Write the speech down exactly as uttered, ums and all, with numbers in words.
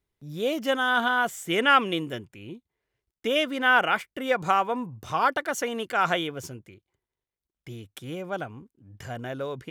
ये जनाः सेनां निन्दन्ति ते विना राष्ट्रियभावं भाटकसैनिकाः एव सन्ति। ते केवलं धनलोभिनः।